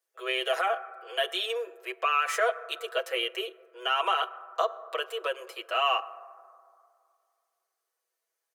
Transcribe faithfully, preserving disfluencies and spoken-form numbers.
ग्वेदः नदीं विपाश इति कथयति, नाम अप्रतिबन्धिता।